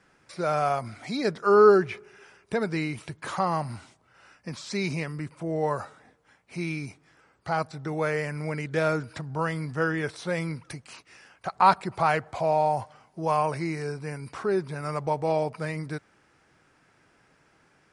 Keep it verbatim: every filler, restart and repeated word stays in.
Um, he had urged Timothy to come and see him before he passed away, and when he does, to bring various things to to occupy Paul while he is in prison, and above all things,